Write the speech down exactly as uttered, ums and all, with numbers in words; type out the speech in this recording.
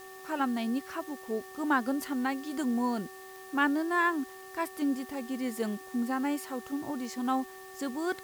खालामनायनि खाबुखौ गोमागोन सान्ना गिदोंमोन, मानोना आं कास्टिं दिथागिरिजों खुंजानाय सावथुन अ'डिशनाव जोबोद